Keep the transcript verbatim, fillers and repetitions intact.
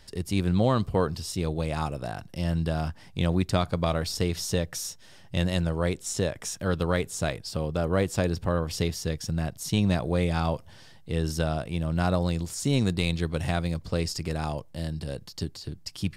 it's even more important to see a way out of that. And, uh, you know, we talk about our safe six and, and the right six, or the right sight. So the right sight is part of our safe six, and that seeing that way out is, uh, you know, not only seeing the danger, but having a place to get out and uh, to, to, to keep